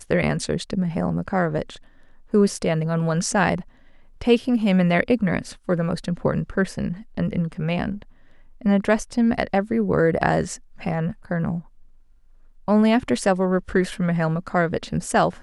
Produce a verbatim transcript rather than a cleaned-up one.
their answers to Mihail Makarovich, who was standing on one side, taking him in their ignorance for the most important person and in command, and addressed him at every word as Pan Colonel. Only after several reproofs from Mihail Makarovich himself